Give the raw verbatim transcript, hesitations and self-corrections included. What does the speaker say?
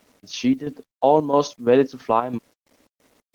and sheeted, almost ready to fly.